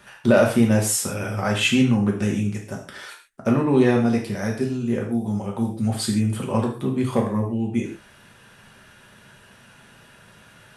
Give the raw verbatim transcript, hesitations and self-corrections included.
لقى في ناس آه، عايشين ومتضايقين جدا. قالوا له يا ملك يا عادل، يأجوج ومأجوج مفسدين في الأرض، بيخربوا بي...